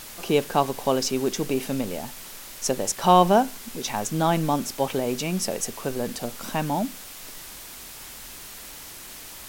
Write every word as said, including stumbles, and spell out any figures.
hierarchy of Cava quality, which will be familiar. So there's Cava, which has nine months bottle aging, so it's equivalent to Crémant.